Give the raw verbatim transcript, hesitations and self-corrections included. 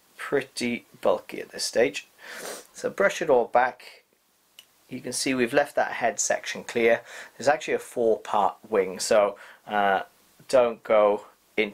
pretty bulky at this stage. So brush it all back. You can see we've left that head section clear. There's actually a four part wing, so uh, don't go in